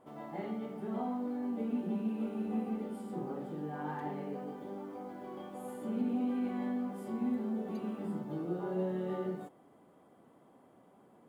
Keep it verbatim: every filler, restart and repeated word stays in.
and you don't need so much light. See into these woods.